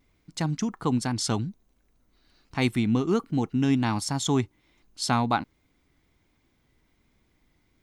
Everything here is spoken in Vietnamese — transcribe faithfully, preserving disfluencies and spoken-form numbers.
chăm chút không gian sống. Thay vì mơ ước một nơi nào xa xôi, sao bạn